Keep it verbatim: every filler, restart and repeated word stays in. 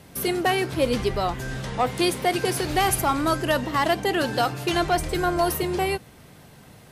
पश्चिम वायु फेरीजिब अठाईस तारिख सुधा समग्र भारत दक्षिण पश्चिम मौसुमी वायु